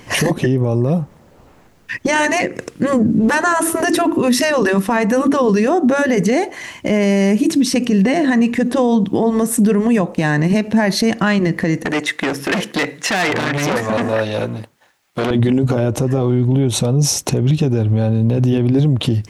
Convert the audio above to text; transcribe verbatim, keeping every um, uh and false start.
Çok iyi valla. Yani m, bana aslında çok şey oluyor, faydalı da oluyor. Böylece e, hiçbir şekilde hani kötü ol- olması durumu yok yani. Hep her şey aynı kalitede çıkıyor sürekli. Çay Ne örneğin. güzel valla yani. Böyle günlük hayata da uyguluyorsanız tebrik ederim yani ne diyebilirim ki?